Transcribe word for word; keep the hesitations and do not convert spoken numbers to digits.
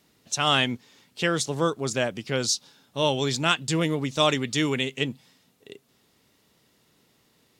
time, Karis LeVert was that because, oh, well, he's not doing what we thought he would do. And, it, and